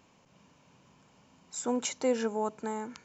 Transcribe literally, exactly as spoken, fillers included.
сумчатые животные